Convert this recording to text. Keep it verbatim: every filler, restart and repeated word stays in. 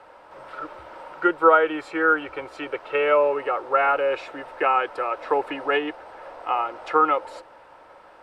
Good varieties here. You can see the kale, we got radish, we've got uh, trophy rape, uh, turnips.